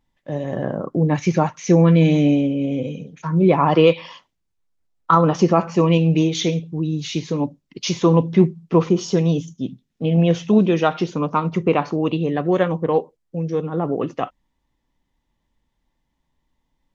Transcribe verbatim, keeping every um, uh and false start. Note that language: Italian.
eh, una situazione familiare a una situazione invece in cui ci sono, ci sono più professionisti. Nel mio studio già ci sono tanti operatori che lavorano però un giorno alla volta.